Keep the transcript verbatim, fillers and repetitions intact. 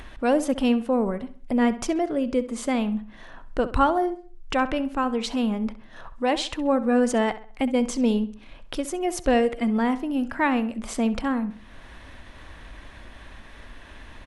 Rosa came forward, and I timidly did the same, but Paula, dropping father's hand, rushed toward Rosa and then to me, kissing us both and laughing and crying at the same time.